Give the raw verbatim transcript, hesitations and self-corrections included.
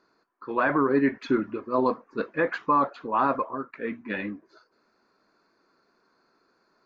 collaborated to develop the Xbox Live Arcade games.